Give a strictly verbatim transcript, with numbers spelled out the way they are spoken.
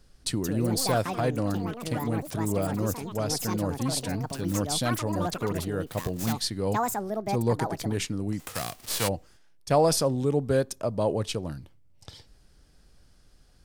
tour. You and Seth Heidorn came, went through uh, Northwestern, Northeastern to North Central North Dakota here a couple weeks ago tell us a little bit to look at the condition of the wheat crop. So tell us a little bit about what you learned.